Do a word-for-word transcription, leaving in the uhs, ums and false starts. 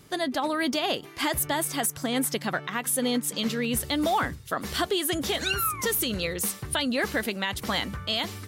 than a dollar a day. Pets Best has plans to cover accidents, injuries, and more, from puppies and kittens to seniors. Find your perfect match plan and